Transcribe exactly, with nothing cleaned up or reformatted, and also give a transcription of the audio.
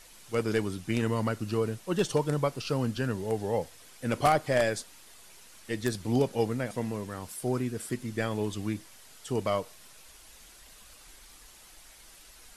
whether they was being around Michael Jordan or just talking about the show in general overall. And the podcast, it just blew up overnight from around forty to fifty downloads a week to about